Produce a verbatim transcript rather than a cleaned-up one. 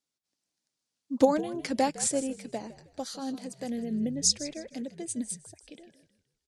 Born in Quebec City, Quebec, Bachand has been an administrator and a business executive.